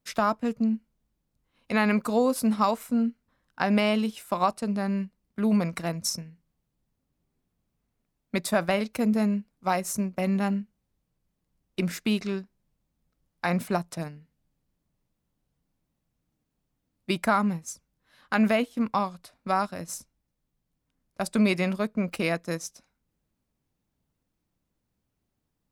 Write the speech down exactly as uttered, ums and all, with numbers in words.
stapelten, in einem großen Haufen allmählich verrottenden Blumenkränzen. Mit verwelkenden weißen Bändern, im Spiegel ein Flattern. Wie kam es? An welchem Ort war es, dass du mir den Rücken kehrtest?